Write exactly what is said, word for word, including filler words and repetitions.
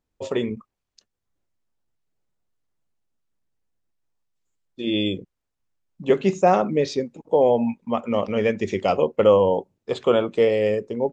offering. Y yo quizá me siento como, ma- no, no identificado, pero es con el que tengo